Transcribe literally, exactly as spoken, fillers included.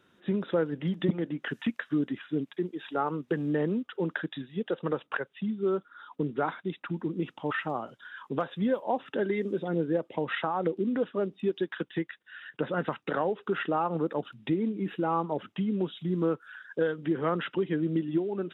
beziehungsweise die Dinge, die kritikwürdig sind im Islam, benennt und kritisiert, dass man das präzise und sachlich tut und nicht pauschal. Und was wir oft erleben, ist eine sehr pauschale, undifferenzierte Kritik, dass einfach draufgeschlagen wird auf den Islam, auf die Muslime. Wir hören Sprüche wie Millionen